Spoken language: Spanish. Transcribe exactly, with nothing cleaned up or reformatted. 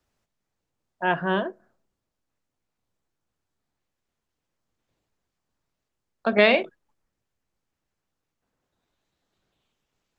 Ajá. Ok.